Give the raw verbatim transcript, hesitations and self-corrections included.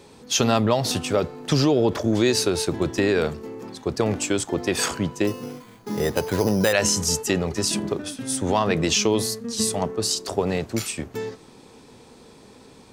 Chenin blanc, si tu vas toujours retrouver ce, ce, côté, euh, ce côté onctueux, ce côté fruité. Et tu as toujours une belle acidité. Donc tu es souvent avec des choses qui sont un peu citronnées et tout. Tu...